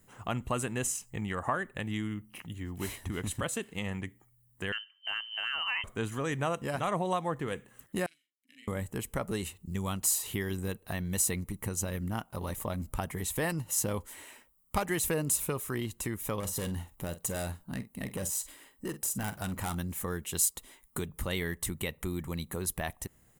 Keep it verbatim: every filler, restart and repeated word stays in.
unpleasantness in your heart and you you wish to express it, and there there's really not yeah. not a whole lot more to it. Yeah. Anyway, there's probably nuance here that I'm missing because I am not a lifelong Padres fan. So Padres fans, feel free to fill us in. But uh, I, I guess it's not uncommon for just good player to get booed when he goes back to